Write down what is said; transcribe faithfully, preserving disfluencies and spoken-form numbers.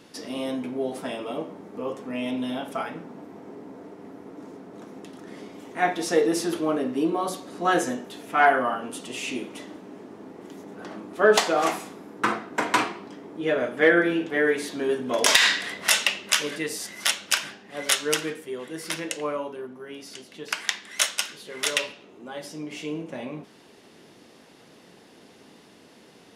and wolf ammo. Both ran uh, fine. I have to say this is one of the most pleasant firearms to shoot. Um, first off, you have a very, very smooth bolt. It just has a real good feel. This isn't oiled or greased. It's just, just a real nicely machined thing.